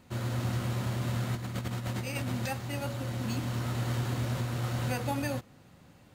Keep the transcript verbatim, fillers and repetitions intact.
Et vous versez votre coulis qui va tomber au